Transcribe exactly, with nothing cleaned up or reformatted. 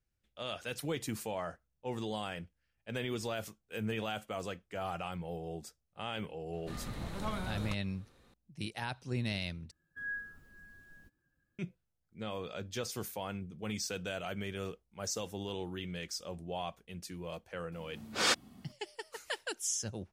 ugh, that's way too far over the line. And then he was laugh, and then he laughed about it. I was like, God, I'm old. I'm old. I mean, the aptly named. No, uh, just for fun, when he said that, I made a, myself a little remix of W A P into uh, Paranoid. That's so